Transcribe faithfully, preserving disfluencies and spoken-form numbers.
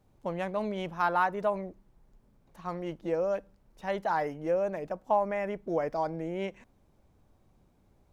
ผมยังต้องมีภาระที่ต้องทำอีกเยอะใช้จ่ายอีกเยอะไหนจะพ่อแม่ที่ป่วยตอนนี้